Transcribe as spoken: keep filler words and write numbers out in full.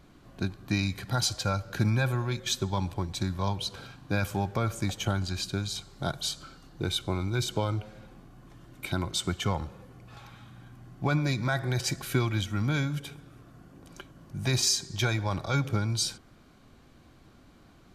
The, the capacitor can never reach the one point two volts, therefore both these transistors, that's this one and this one, cannot switch on. When the magnetic field is removed, this J one opens